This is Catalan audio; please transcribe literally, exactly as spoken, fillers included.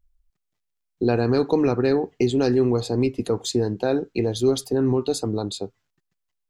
L'arameu com l'hebreu és una llengua semítica occidental i les dues tenen molta semblança.